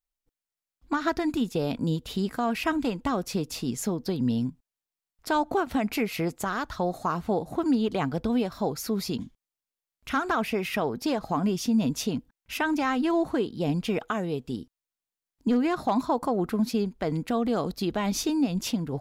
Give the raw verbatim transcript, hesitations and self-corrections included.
曼哈顿地检拟提高商店盗窃起诉罪名，遭惯犯致使砸头华父昏迷两个多月后苏醒。长岛市首届黄历新年庆，商家优惠延至二月底。纽约皇后购物中心本周六举办新年庆祝